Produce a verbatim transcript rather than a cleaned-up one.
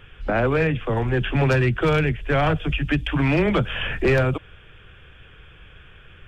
Bah ouais, il faut emmener tout le monde à l'école, et cetera, s'occuper de tout le monde. Et euh,